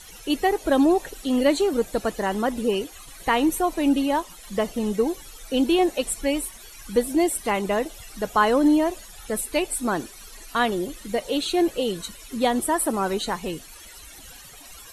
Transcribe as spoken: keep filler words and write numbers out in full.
इतर प्रमुख इंग्रजी वृत्तपत्रांमध्ये times of India, the Hindu, Indian express, business standard, the pioneer, the statesman आणि द एशियन एज यांचा समावेश आहे.